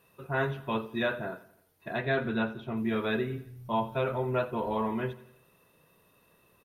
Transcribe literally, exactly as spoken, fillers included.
پنج خاصیت است که اگر به دستشان بیاوری آخر عمرت با آرامش